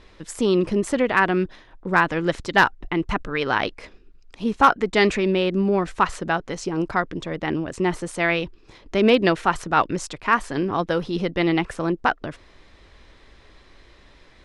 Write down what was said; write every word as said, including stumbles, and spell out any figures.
Scene considered Adam rather lifted up and peppery-like. He thought the gentry made more fuss about this young carpenter than was necessary. They made no fuss about Mister Casson, although he had been an excellent butler.